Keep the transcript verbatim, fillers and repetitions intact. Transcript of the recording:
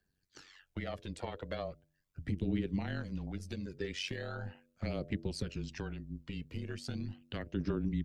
We often talk about the people we admire and the wisdom that they share, uh, people such as Jordan B. Peterson, Doctor Jordan B.